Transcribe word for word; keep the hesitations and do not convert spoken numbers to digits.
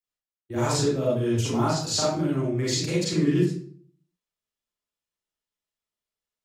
Jeg har selv været med Tomás sammen med nogle mexikanske milit.